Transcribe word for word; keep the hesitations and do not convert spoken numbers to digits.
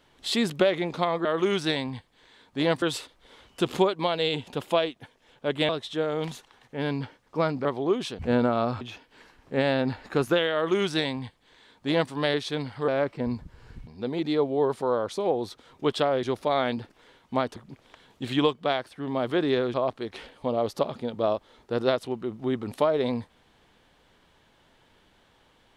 She's begging Congress are losing the Empress to put money to fight against Alex Jones and Glenn Revolution. And uh, and because they are losing the information back and the media war for our souls, which I you'll find my if you look back through my video topic when I was talking about that, that's what we've been fighting.